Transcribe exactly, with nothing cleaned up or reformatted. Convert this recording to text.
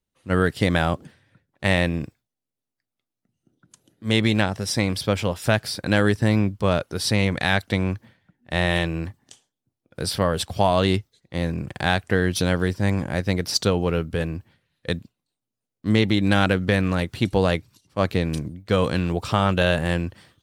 whenever it came out, and maybe not the same special effects and everything, but the same acting and as far as quality and actors and everything, I think it still would have been, it maybe not have been like people like fucking Goat and Wakanda and